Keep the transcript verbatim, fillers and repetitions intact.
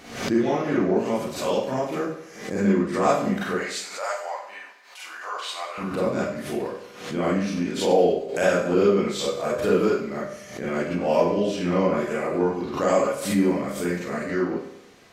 They wanted me to work off a teleprompter, and they were driving me crazy. Zach wanted me to rehearse, and I've never done that before. You know, I usually, it's all ad-lib, and it's, I pivot, and I, and I do audibles, you know, and I, and I work with the crowd, I feel, and I think, and I hear what